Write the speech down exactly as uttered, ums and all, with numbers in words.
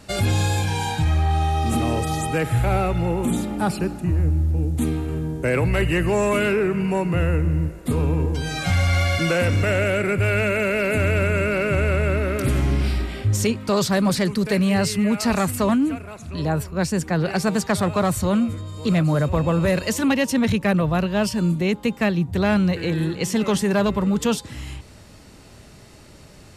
Nos dejamos hace tiempo, pero me llegó el momento de perder. Sí, todos sabemos el tú tenías mucha razón, le haces caso al corazón y me muero por volver. Es el mariachi mexicano Vargas de Tecalitlán, el, es el considerado por muchos